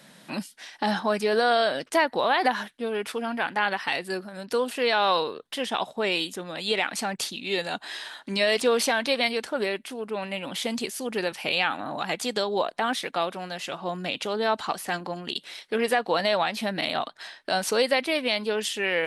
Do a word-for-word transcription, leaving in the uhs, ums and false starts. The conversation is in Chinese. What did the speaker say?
哎，我觉得在国外的，就是出生长大的孩子，可能都是要至少会这么一两项体育的。你觉得，就像这边就特别注重那种身体素质的培养了。我还记得我当时高中的时候，每周都要跑三公里，就是在国内完全没有。呃，所以在这边就是。